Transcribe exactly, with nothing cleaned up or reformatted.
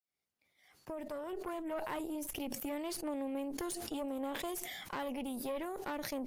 Por todo el pueblo hay inscripciones, monumentos y homenajes al guerrillero argentino.